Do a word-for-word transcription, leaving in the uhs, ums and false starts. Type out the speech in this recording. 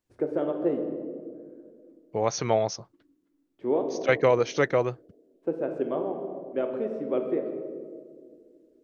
Se casser un orteil. Bon, c'est marrant ça. Tu vois? Je te l'accorde, je te l'accorde. Ça, c'est assez marrant. Mais après, s'il va le faire.